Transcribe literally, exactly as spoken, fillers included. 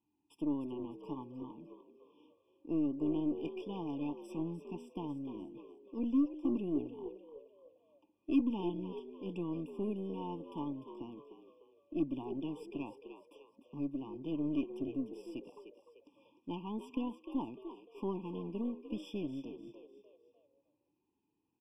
Strålarna kammar. Ögonen är klara som kastanjer och lika bruna. Ibland är de fulla av tankar, ibland av skratt och ibland är de lite busiga. När han skrattar får han en grop i kinden.